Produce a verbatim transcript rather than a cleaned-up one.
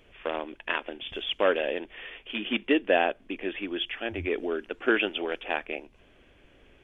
from Athens to Sparta. And he, he did that because he was trying to get word the Persians were attacking